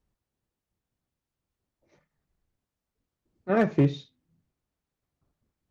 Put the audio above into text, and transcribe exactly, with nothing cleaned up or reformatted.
Ah, é fixe.